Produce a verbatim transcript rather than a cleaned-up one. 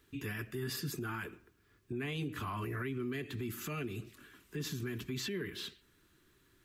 that this is not name-calling or even meant to be funny. This is meant to be serious.